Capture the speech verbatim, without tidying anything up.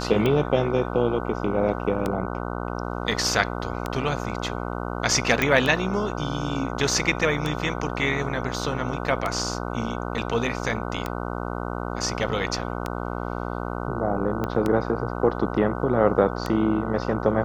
De mí depende todo lo que siga de aquí adelante. Exacto, tú lo has dicho. Así que arriba el ánimo y yo sé que te va a ir muy bien porque eres una persona muy capaz y el poder está en ti. Así que aprovechalo. Vale, muchas gracias por tu tiempo. La verdad sí me siento mejor.